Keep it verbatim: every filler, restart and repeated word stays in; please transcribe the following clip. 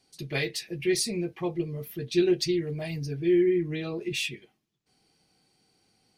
debate, addressing the problem of fragility remains a very real issue.